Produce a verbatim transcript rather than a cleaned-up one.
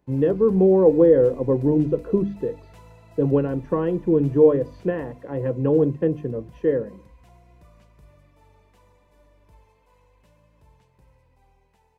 never more aware of a room's acoustics than when I'm trying to enjoy a snack I have no intention of sharing.